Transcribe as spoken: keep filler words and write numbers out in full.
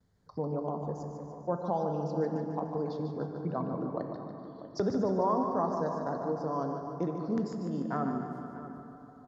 colonial office or colonies where the populations were predominantly white. So this is a long process that goes on. It includes the um,